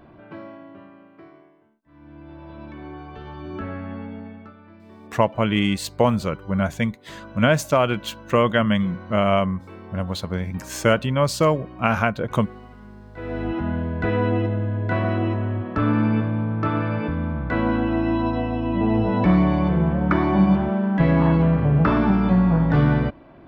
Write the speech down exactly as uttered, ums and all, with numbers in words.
properly sponsored. When I think when I started programming um, when I was I think thirteen or so, I had a comp-